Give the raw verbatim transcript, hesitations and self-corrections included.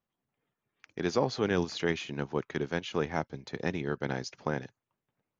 It is also an illustration of what could eventually happen to any urbanized planet.